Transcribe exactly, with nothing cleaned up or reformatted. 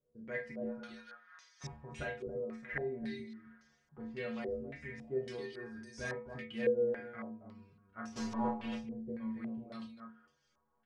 back together. Back together was crazy. But yeah, my recent schedule is back together. Um, I've been working since then, waking up